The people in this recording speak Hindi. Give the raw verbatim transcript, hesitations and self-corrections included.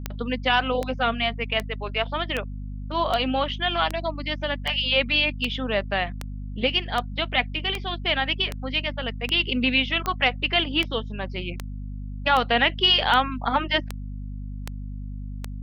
तुमने चार लोगों के सामने ऐसे कैसे बोल दिया, आप समझ रहे हो। तो इमोशनल वालों का मुझे ऐसा लगता है कि ये भी एक इशू रहता है। लेकिन अब जो प्रैक्टिकली सोचते हैं ना, देखिए मुझे कैसा लगता है कि एक इंडिविजुअल को प्रैक्टिकल ही सोचना चाहिए। क्या होता है ना कि हम हम जैसे